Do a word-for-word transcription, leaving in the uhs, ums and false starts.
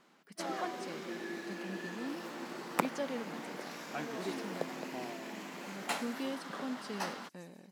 그 첫 번째 동기는 일자리를 만들자. 우리 팀은. 그게 첫 번째